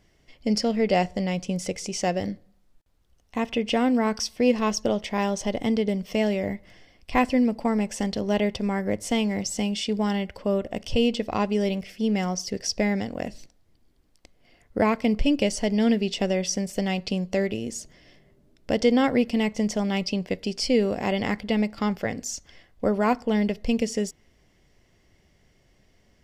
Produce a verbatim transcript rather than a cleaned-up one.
until her death in nineteen sixty-seven. After John Rock's free hospital trials had ended in failure, Catherine McCormick sent a letter to Margaret Sanger saying she wanted, quote, a cage of ovulating females to experiment with. Rock and Pincus had known of each other since the nineteen thirties, but did not reconnect until nineteen fifty-two at an academic conference, where Rock learned of Pincus's